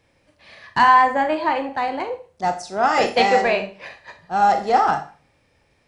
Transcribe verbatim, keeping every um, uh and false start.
Uh, Zaliha in Thailand? That's right. Let's take and, a break. Uh, yeah.